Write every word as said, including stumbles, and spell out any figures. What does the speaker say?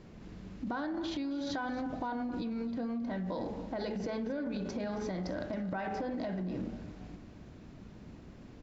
Ban Siew San Kuan Im Tng Temple, Alexandra Retail Center and Brighton Avenue.